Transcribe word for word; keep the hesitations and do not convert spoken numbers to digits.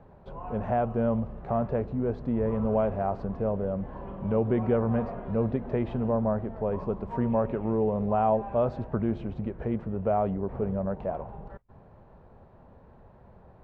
and have them contact U S D A and the White House and tell them, no big government, no dictation of our marketplace, let the free market rule and allow us as producers to get paid for the value we're putting on our cattle.